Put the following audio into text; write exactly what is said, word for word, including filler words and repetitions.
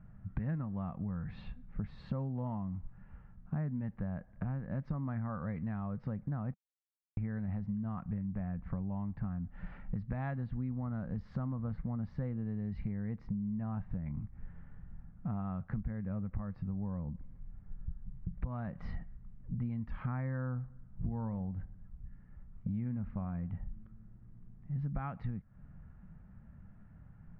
been a lot worse for so long. I admit that. I, that's on my heart right now. It's like, no, it's here, and it has not been bad for a long time. As bad as we want to, as some of us want to say that it is here, it's nothing uh, compared to other parts of the world. But the entire world unified is about to.